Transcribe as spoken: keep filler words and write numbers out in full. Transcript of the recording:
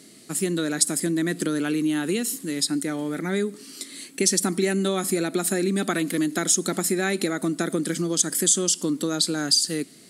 haciendo de la estación de metro de la línea diez de Santiago Bernabéu, que se está ampliando hacia la Plaza de Limia para incrementar su capacidad y que va a contar con tres nuevos accesos con todas las eh,